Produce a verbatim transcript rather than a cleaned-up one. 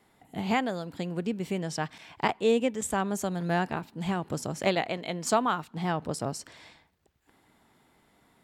hernede omkring, hvor de befinder sig, er ikke det samme som en mørk aften heroppe hos os, eller en, en sommeraften heroppe hos os.